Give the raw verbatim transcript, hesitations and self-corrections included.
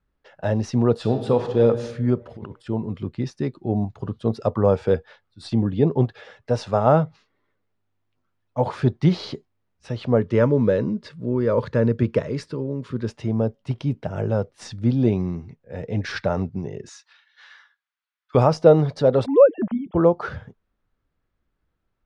Eine Simulationssoftware für Produktion und Logistik, um Produktionsabläufe zu simulieren. Und das war auch für dich, sag ich mal, der Moment, wo ja auch deine Begeisterung für das Thema digitaler Zwilling äh, entstanden ist. Du hast dann zweitausendneun Prolog